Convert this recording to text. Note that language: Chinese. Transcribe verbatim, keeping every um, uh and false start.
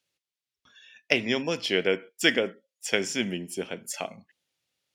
哎，你有没有觉得这个城市名字很长？